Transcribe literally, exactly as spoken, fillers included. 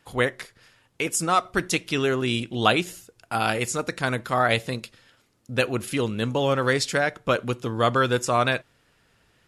quick. It's not particularly lithe. Uh, it's not the kind of car I think that would feel nimble on a racetrack, but with the rubber that's on it,